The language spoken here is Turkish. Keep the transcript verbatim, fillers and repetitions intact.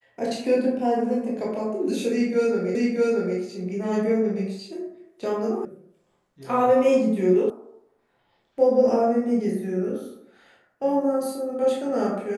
Açık gördüğüm perdeleri de kapattım. Dışarıyı görmemek, dışarıyı görmemek için, binayı görmemek için camları Yani. A V M'ye gidiyoruz. Bol bol A V M geziyoruz. Ondan sonra başka ne yapıyoruz?